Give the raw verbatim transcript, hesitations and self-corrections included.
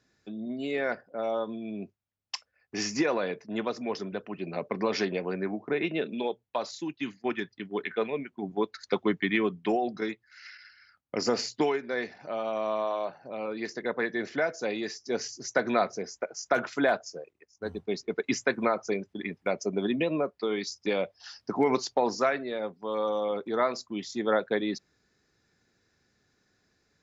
не эм, сделает невозможным для Путина продолжение войны в Украине, но по сути вводит его экономику вот в такой период долгой, застойной, э, э, есть такое понятие инфляция, есть стагнация, стагфляция, знаете, то есть это и стагнация, и инфляция одновременно, то есть э, такое вот сползание в э, иранскую, северокорейскую